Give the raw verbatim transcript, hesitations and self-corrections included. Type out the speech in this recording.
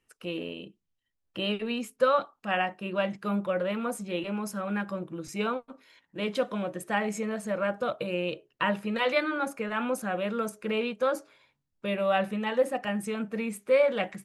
que, que he visto para que igual concordemos y lleguemos a una conclusión. De hecho, como te estaba diciendo hace rato, eh, al final ya no nos quedamos a ver los créditos, pero al final de esa canción triste, la que